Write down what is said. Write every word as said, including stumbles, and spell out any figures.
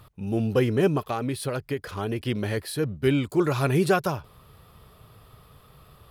ممبئی میں مقامی سڑک کے کھانے کی مہک سے بالکل رہا نہیں جاتا۔